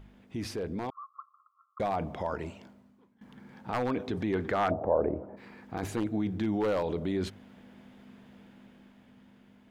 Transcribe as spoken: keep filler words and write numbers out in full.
He said, Mom, God party. I want it to be a God party. I think we do well to be as